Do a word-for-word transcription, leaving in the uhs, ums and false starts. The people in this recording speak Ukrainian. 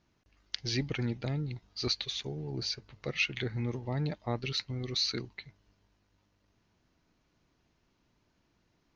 Зібрані дані застосовувалися, по-перше, для генерування адресної розсилки.